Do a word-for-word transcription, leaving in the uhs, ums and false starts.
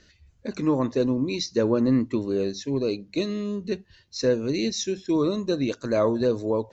Akken uɣen tannumi i sdawanen n Tuviret uraggen-d s abrid, ssuturen-d ad yeqleɛ udabu akkit.